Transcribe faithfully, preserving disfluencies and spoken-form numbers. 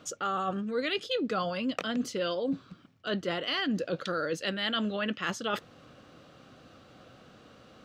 Um, we're gonna keep going until a dead end occurs, and then I'm going to pass it off.